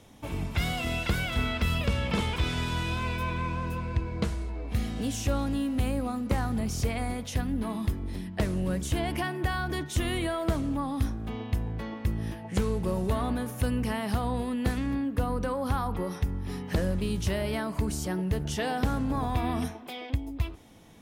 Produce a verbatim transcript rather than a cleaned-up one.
你说你没忘掉那些承诺，而我却看到的只有冷漠。如果我们分开后能够都好过，何必这样互相的折磨？